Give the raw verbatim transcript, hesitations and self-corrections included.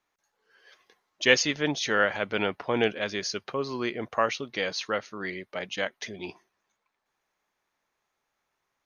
Jesse Ventura had been appointed as a supposedly impartial guest referee by Jack Tunney.